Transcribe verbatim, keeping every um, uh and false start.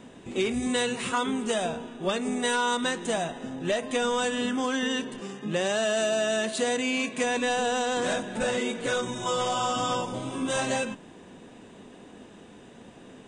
إن الحمد والنعمة لك والملك لا شريك له. لبيك اللهم لبيك.